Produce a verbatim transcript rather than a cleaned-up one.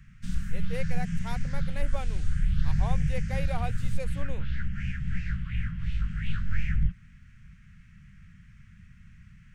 एतेक रक्षात्मक नहि बनू आ हम जे कहि रहल छी से सुनू।